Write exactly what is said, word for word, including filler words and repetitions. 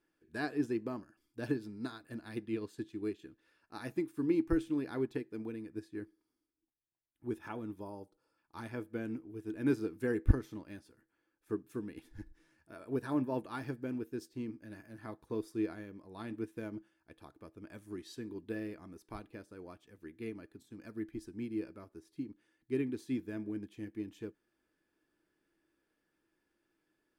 That is a bummer. That is not an ideal situation. Uh, I think for me personally, I would take them winning it this year with how involved I have been with it. And this is a very personal answer for, for me. uh, with how involved I have been with this team and, and how closely I am aligned with them. I talk about them every single day on this podcast. I watch every game. I consume every piece of media about this team. Getting to see them win the championship